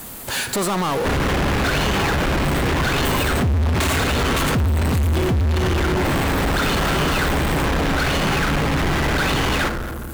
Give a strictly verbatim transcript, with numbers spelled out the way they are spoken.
To za mało.